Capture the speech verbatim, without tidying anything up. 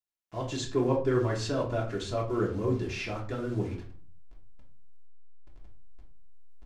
I'll just go up there myself after supper and load the shotgun and wait.